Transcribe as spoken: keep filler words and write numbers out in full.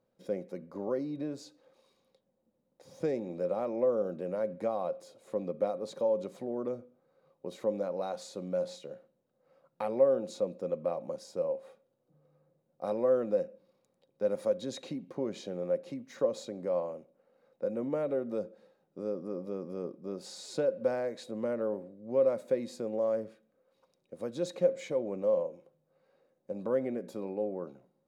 I think the greatest thing that I learned and I got from the Baptist College of Florida was from that last semester. I learned something about myself. I learned that, that if I just keep pushing and I keep trusting God, that no matter the the the the the, the setbacks, no matter what I face in life, if I just kept showing up and bringing it to the Lord,